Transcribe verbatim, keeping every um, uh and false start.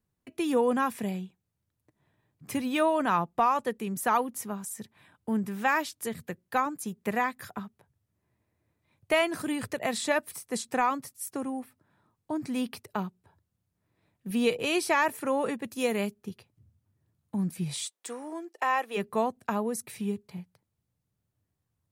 Die Jona frei. Der Jona badet im Salzwasser und wäscht sich den ganzen Dreck ab. Dann kriecht er erschöpft den Strand auf und liegt ab. Wie ist er froh über die Rettung? Und wie staunt er, wie Gott alles geführt hat.